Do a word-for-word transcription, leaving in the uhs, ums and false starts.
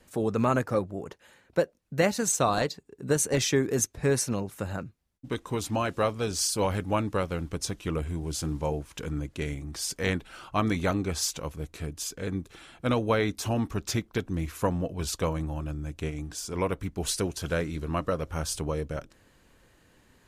for the Manukau ward. But that aside, this issue is personal for him. Because my brothers, so I had one brother in particular who was involved in the gangs, and I'm the youngest of the kids, and in a way Tom protected me from what was going on in the gangs. A lot of people still today, even my brother passed away about